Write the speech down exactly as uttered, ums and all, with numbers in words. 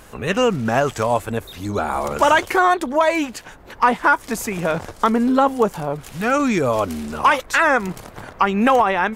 It'll melt off in a few hours. But I can't wait! I have to see her. I'm in love with her. No, you're not. I am! I know I am.